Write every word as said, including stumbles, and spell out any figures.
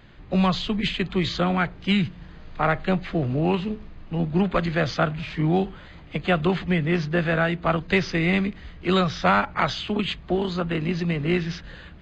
uma substituição aqui para Campo Formoso, no grupo adversário do senhor, em que Adolfo Menezes deverá ir para o T C M e lançar a sua esposa, Denise Menezes,